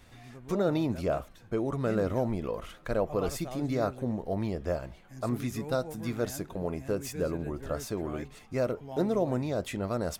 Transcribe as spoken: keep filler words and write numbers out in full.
Până în India, pe urmele romilor, care au părăsit India acum o mie de ani. Am vizitat diverse comunități de-a lungul traseului, iar în România cineva ne-a spus